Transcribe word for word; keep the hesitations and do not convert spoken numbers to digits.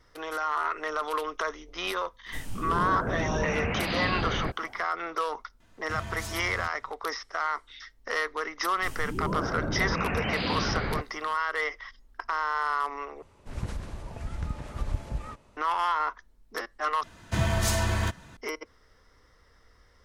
nella, nella volontà di Dio, ma eh, chiedendo, supplicando nella preghiera, ecco, questa eh, guarigione per Papa Francesco, perché possa continuare a, no, a, a, a, a